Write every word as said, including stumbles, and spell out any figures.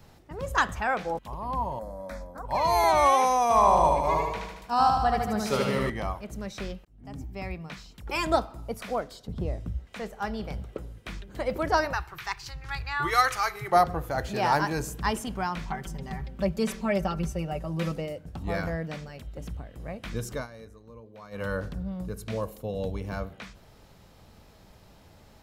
I mean, it's not terrible. Oh. Okay. Oh. Oh, but it's mushy. So here we go. It's mushy. That's very mush. And look, it's scorched here. So it's uneven. If we're talking about perfection right now. We are talking about perfection. Yeah, I'm I, just. I see brown parts in there. Like this part is obviously like a little bit harder yeah. than like this part, right? This guy is a little whiter. Mm-hmm. It's more full. We have